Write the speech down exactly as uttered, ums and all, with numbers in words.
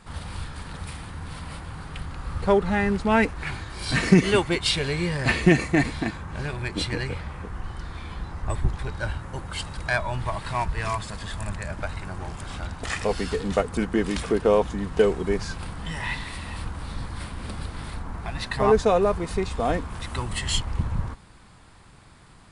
Cold hands, mate? A little bit chilly, yeah. A little bit chilly. I will put the hooks out on, but I can't be arsed. I just want to get her back in the water. So I'll be getting back to the bivvy quick after you've dealt with this. Yeah. And this carp, oh, looks like a lovely fish, mate. It's gorgeous.